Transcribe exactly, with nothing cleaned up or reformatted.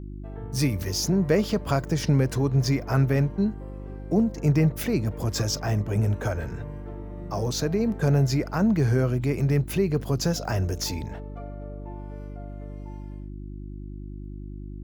Sie wissen, welche praktischen Methoden Sie anwenden und in den Pflegeprozess einbringen können. Außerdem können Sie Angehörige in den Pflegeprozess einbeziehen.